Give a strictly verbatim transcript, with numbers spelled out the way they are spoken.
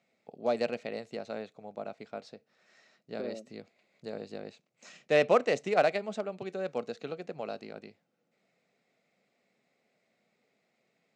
guay de referencia, ¿sabes? Como para fijarse. Ya sí. ves, tío. Ya ves, ya ves. De deportes, tío. Ahora que hemos hablado un poquito de deportes, ¿qué es lo que te mola, tío, a ti?